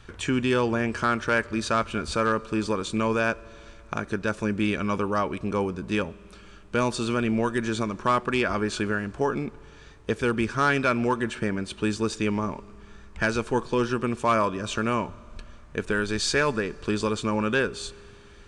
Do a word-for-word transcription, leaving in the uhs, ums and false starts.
Two deal, land contract, lease option, et cetera, please let us know that. Uh, could definitely be another route we can go with the deal. Balances of any mortgages on the property, obviously very important. If they're behind on mortgage payments, please list the amount. Has a foreclosure been filed, yes or no? If there is a sale date, please let us know when it is.